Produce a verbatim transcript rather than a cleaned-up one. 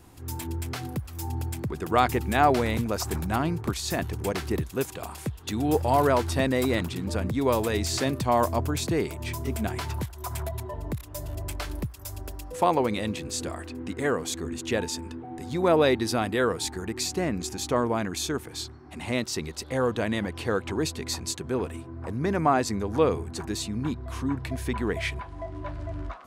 With the rocket now weighing less than nine percent of what it did at liftoff, dual R L ten A engines on U L A's Centaur upper stage ignite. Following engine start, the aeroskirt is jettisoned. The U L A-designed aeroskirt extends the Starliner's surface, enhancing its aerodynamic characteristics and stability, and minimizing the loads of this unique crewed configuration.